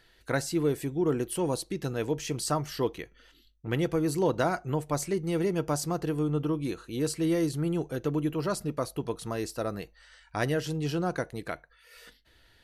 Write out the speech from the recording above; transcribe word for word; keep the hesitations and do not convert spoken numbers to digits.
Красивая фигура, лицо воспитанное, в общем, сам в шоке. Мне повезло, да, но в последнее время посматриваю на других. Если я изменю, это будет ужасный поступок с моей стороны. А не жена как-никак.